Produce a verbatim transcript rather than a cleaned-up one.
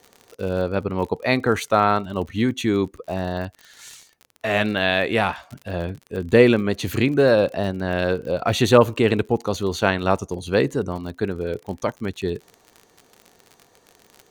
Uh, we hebben hem ook op Anchor staan en op YouTube. Uh, en uh, ja, uh, deel hem met je vrienden. En uh, als je zelf een keer in de podcast wil zijn, laat het ons weten. Dan uh, kunnen we contact met je